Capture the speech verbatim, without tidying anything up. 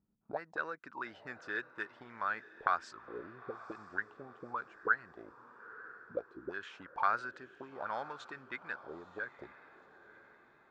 I delicately hinted that he might possibly have been drinking too much brandy, but to this she positively and almost indignantly objected.